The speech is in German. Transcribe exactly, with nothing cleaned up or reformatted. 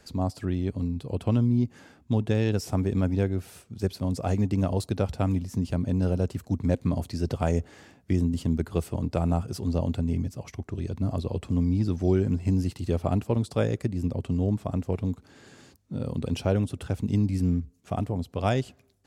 das Mastery und Autonomy Modell. Das haben wir immer wieder, gef- selbst wenn wir uns eigene Dinge ausgedacht haben, die ließen sich am Ende relativ gut mappen auf diese drei wesentlichen Begriffe. Und danach ist unser Unternehmen jetzt auch strukturiert. Ne? Also Autonomie sowohl hinsichtlich der Verantwortungsdreiecke, die sind autonom, Verantwortung äh, und Entscheidungen zu treffen in diesem Verantwortungsbereich.